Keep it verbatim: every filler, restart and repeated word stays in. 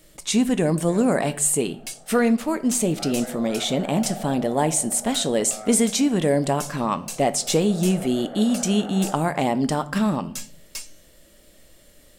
Juvederm Volure X C. For important safety information and to find a licensed specialist, visit Juvederm dot com. That's J U V E D E R M dot com.